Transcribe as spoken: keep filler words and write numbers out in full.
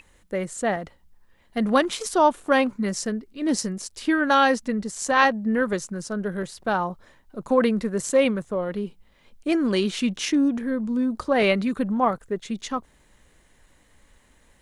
they said, and when she saw frankness and innocence tyrannized into sad nervousness under her spell, according to the same authority, inly she chewed her blue clay, and you could mark that she chuckled.